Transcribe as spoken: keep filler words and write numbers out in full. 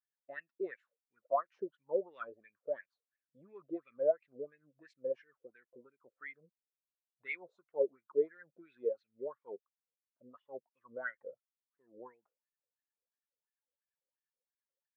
And if, with our troops mobilizing in France, you will give American women this measure for their political freedom, they will support with greater enthusiasm your hope and the hope of America for world